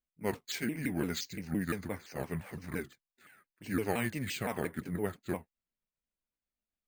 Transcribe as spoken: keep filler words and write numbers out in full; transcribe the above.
Mae'r teulu welais ti flwyddyn diwethaf yn hyfryd. Felly oedd rhaid i ni siarad gyda nhw eto.